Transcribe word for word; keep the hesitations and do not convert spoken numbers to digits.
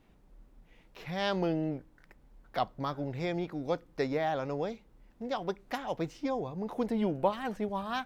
แค่มึงกลับมากรุงเทพนี่กูก็จะแย่แล้วนะเว้ยมึงอยากไปก้าวไปเที่ยวอ่ะมึงควรจะอยู่บ้านสิวะ